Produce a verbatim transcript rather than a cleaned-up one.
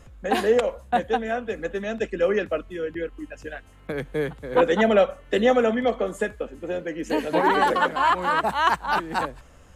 Me, le digo, meteme antes, meteme antes que lo vi el partido de Liverpool Nacional. Pero teníamos, lo, teníamos los mismos conceptos, entonces no te quise. No te quise muy bien, muy bien.